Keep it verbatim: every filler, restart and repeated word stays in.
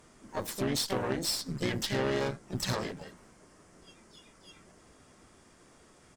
of three stories, the interior intelligible.